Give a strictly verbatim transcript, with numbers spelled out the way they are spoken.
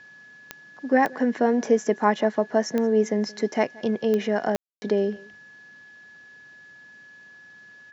Grab confirmed his departure for personal reasons to tech in Asia earlier today